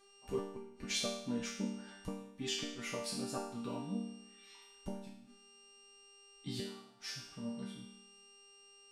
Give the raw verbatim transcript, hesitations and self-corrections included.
почитав книжку, пішки прийшовся назад додому, потім я пішов про магазин.